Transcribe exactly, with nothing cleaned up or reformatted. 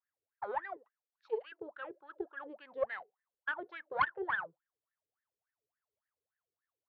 Ano? Cherry பூக்கள் பூத்துக் குலுங்குகின்றன. அவற்றை பார்க்கலாம்.